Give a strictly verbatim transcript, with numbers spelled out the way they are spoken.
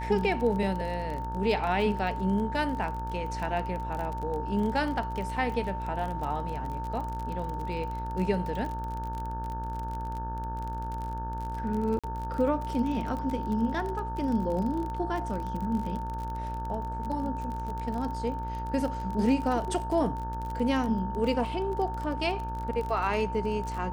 크게 보면은 우리 아이가 인간답게 자라길 바라고 인간답게 살기를 바라는 마음이 아닐까? 이런 우리 의견들은? 그, 그렇긴 해. 아, 근데 인간답기는 너무 포괄적이긴 한데. 어, 그거는 좀 그렇긴 하지. 그래서 우리가 조금 그냥 음. 우리가 행복하게, 그리고 아이들이 자기